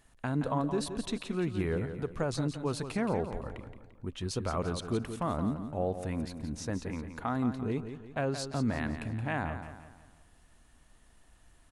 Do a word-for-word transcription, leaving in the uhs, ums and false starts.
And on this particular year, the present was a carol party, which is about as good fun, all things consenting kindly, as a man can have.